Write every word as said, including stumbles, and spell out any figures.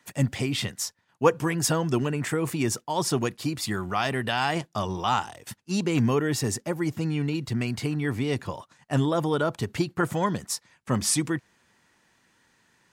and patience. What brings home the winning trophy is also what keeps your ride or die alive. eBay Motors has everything you need to maintain your vehicle and level it up to peak performance. From super